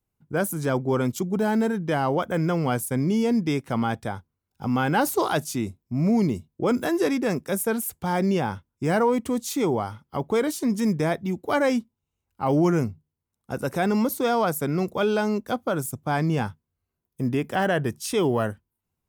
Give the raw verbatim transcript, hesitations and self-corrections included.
za su jagoranci gudanar da waɗannan wasanni yadda ya kamata. Amma na so a ce mu ne. Wani ɗan jaridan ƙasar Spaniya ya rawaito cewa akwai rashin jin daɗi ƙwarai a wurin a tsakanin masoya wasannin ƙwallon ƙafar Spaniya, inda ya ƙara da cewar